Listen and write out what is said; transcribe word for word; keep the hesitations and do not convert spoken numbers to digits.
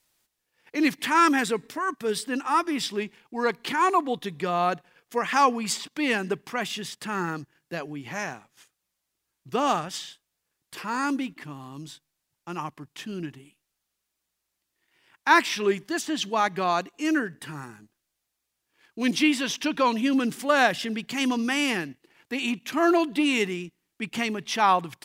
And if time has a purpose, then obviously we're accountable to God for how we spend the precious time that we have. Thus, time becomes an opportunity. Actually, this is why God entered time. When Jesus took on human flesh and became a man, the eternal deity became a child of